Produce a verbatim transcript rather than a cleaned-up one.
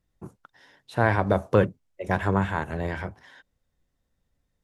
ใช่ครับแบบเปิดในการทำอาหารอะไรนะครับ